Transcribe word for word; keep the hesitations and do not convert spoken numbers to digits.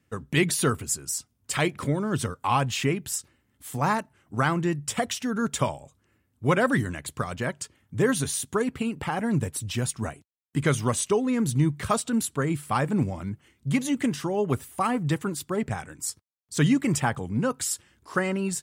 or big surfaces, tight corners or odd shapes, flat, rounded, textured, or tall. Whatever your next project, there's a spray paint pattern that's just right. Because Rust-Oleum's new Custom Spray five in one gives you control with five different spray patterns. So you can tackle nooks, crannies,